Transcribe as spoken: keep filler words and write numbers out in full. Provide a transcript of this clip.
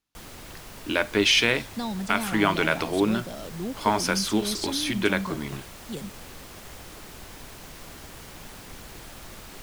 La Peichey, affluent de la Dronne, prend sa source au sud de la commune.